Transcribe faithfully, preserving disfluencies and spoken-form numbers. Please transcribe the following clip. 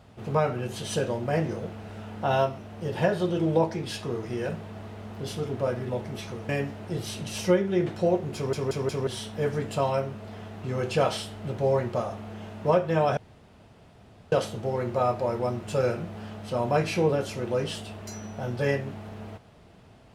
At the moment it's set on manual. Um, it has a little locking screw here, this little baby locking screw, and it's extremely important to, to, to, to every time you adjust the boring bar. Right now I have to adjust the boring bar by one turn, so I'll make sure that's released, and then